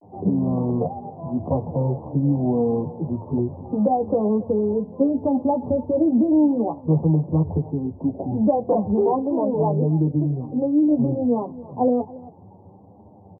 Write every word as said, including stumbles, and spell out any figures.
Du poisson frit ou euh, du poulet. D'accord, ok. C'est ton plat préféré béninois? Non, c'est mon plat préféré tout court. D'accord, je mange le béninois. Mais oui, le béninois. Alors,